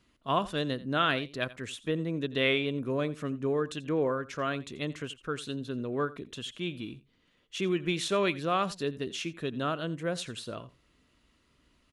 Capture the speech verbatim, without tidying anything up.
Often at night, after spending the day and going from door to door trying to interest persons in the work at Tuskegee, she would be so exhausted that she could not undress herself.